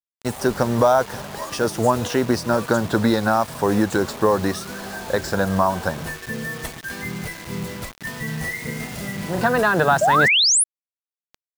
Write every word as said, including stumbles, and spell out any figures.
need to come back. Just one trip is not going to be enough for you to explore this excellent mountain. We're coming down to Las Leñas